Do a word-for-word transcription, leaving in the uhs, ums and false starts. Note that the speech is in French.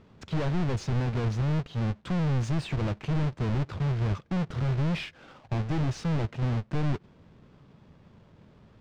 Ce qui arrive à ces magasins qui ont tout misé sur la clientèle étrangère ultra riche en délaissant la clientèle